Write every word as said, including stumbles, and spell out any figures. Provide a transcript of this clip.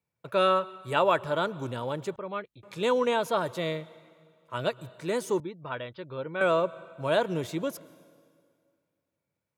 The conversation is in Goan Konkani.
ताका ह्या वाठारांत गुन्यांवाचें प्रमाण इतलें उणें आसा हाचें. हांगां इतलें सोबीत भाड्याचें घर मेळप म्हळ्यार नशीबच.